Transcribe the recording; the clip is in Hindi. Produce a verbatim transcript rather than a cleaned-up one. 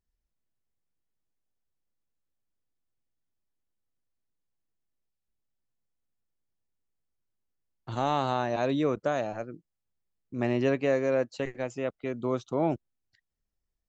हाँ हाँ यार, ये होता है यार। मैनेजर के अगर अच्छे खासे आपके दोस्त हो